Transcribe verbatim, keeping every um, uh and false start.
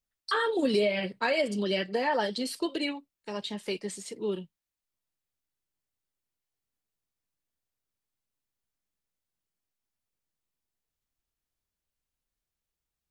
A mulher, a ex-mulher dela, descobriu que ela tinha feito esse seguro.